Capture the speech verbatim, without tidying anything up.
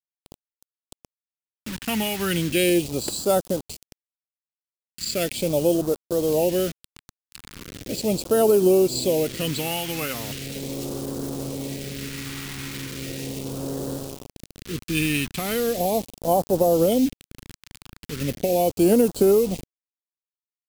Come over and engage the second section a little bit further over. This one's fairly loose, so it comes all the way off. With the tire off, off of our rim, we're going to pull out the inner tube